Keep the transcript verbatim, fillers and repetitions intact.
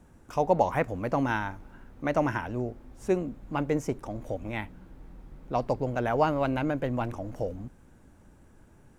เขาก็บอกให้ผมไม่ต้องมาไม่ต้องมาหาลูกซึ่งมันเป็นสิทธิ์ของผมไงเราตกลงกันแล้วว่าวันนั้นมันเป็นวันของผม